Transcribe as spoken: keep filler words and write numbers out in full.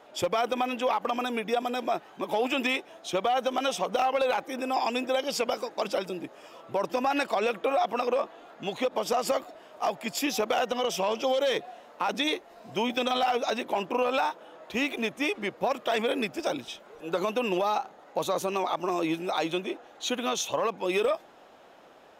सेवायत मान जो आपण मैंने मीडिया मैंने कहते सेवायत मैंने सदाबले राति दिन अनिद्रा के सेवा कर चलती बर्तमान कलेक्टर आपणकर मुख्य प्रशासक आ किसी सेवायत सहयोग आज दुई दिन आज कंट्रोल है ठीक नीति बिफोर टाइम नीति चली देखो नुआ प्रशासन आप आई सरल ये